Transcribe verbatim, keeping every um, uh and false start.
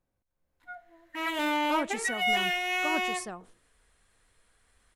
Guard yourself, man. Guard yourself.